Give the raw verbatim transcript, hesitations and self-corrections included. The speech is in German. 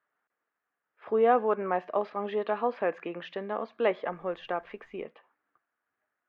Früher wurden meist ausrangierte Haushaltsgegenstände aus Blech am Holzstab fixiert.